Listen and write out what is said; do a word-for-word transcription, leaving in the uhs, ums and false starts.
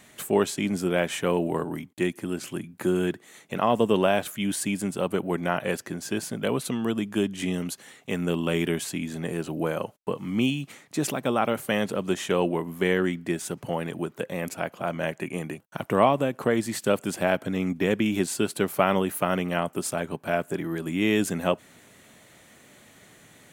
four seasons of that show were ridiculously good. And although the last few seasons of it were not as consistent, there was some really good gems in the later season as well. But me, just like a lot of fans of the show, were very disappointed with the anticlimactic ending. After all that crazy stuff that's happening, Debbie, his sister, finally finding out the psychopath that he really is and help